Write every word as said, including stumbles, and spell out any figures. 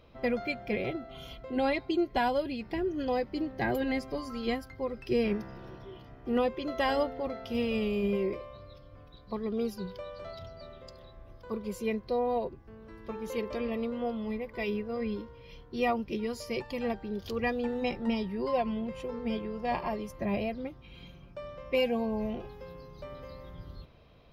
Pero ¿qué creen? No he pintado ahorita, no he pintado en estos días porque... No he pintado porque... Por lo mismo. Porque siento... Porque siento el ánimo muy decaído y... Y aunque yo sé que la pintura a mí me, me ayuda mucho, me ayuda a distraerme, pero